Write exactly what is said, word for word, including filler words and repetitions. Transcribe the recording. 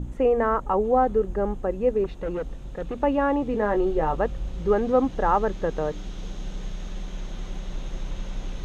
सेना औवादुर्गं पर्यवेष्टयत् कतिपयानि दिनानि यावत् द्वन्द्वं प्रावर्तत।